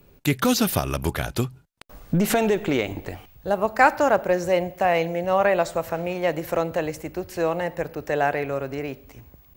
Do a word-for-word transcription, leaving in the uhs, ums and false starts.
Che cosa fa l'avvocato? Difende il cliente. L'avvocato rappresenta il minore e la sua famiglia di fronte all'istituzione per tutelare i loro diritti.